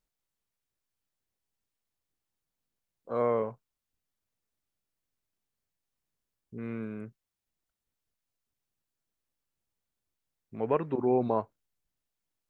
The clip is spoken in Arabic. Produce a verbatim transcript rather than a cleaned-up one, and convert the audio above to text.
اه. امم. ما برضه روما.